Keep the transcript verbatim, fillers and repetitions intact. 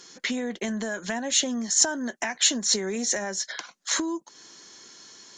Appeared in the Vanishing Son action series as Fu.